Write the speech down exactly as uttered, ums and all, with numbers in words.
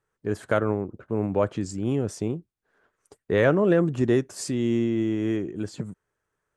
Eles ficaram num, tipo, num botezinho, assim. É, eu não lembro direito se eles tiv-